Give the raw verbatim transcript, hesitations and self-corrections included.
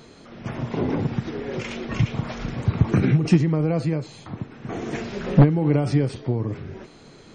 Muchísimas gracias, Memo, gracias por